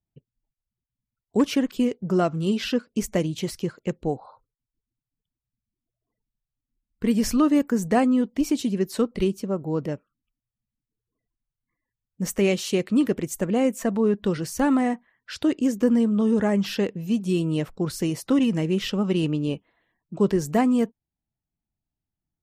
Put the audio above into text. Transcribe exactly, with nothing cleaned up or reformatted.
Очерки главнейших исторических эпох. Предисловие к изданию тысяча девятьсот третьего года. Настоящая книга представляет собой то же самое, что изданное мною раньше введение в курсы истории новейшего времени, год издания